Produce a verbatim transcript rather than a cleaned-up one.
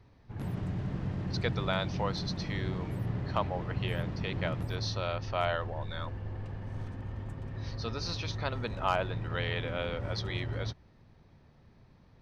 Let's get the land forces to come over here and take out this uh, firewall now. So this is just kind of an island raid uh, as we as